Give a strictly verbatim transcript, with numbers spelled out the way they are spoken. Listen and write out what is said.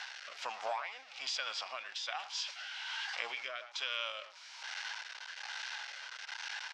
from Brian. He sent us one hundred saps. And we got uh,